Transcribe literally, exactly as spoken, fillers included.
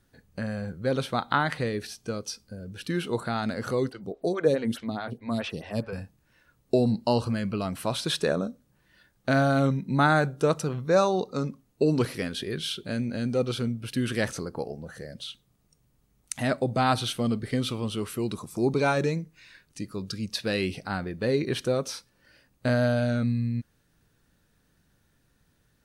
uh, weliswaar aangeeft dat uh, bestuursorganen een grote beoordelingsmarge hebben om algemeen belang vast te stellen. Uh, maar dat er wel een ondergrens is en, en dat is een bestuursrechtelijke ondergrens. Hè, op basis van het beginsel van zorgvuldige voorbereiding, artikel drie punt twee A W B is dat. Um,